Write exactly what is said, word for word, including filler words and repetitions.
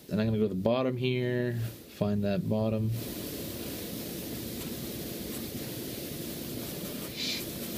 And I'm going to go to the bottom here, find that bottom.